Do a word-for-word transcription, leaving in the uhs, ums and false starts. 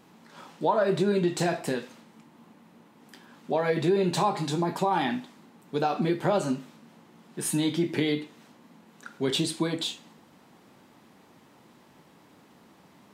What are you doing, detective? What are you doing talking to my client without me present? Sneaky Pete. Which is which?